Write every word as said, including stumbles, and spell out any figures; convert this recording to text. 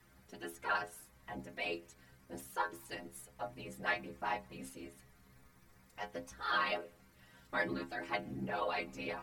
to discuss and debate the substance of these ninety-five theses. At the time, Martin Luther had no idea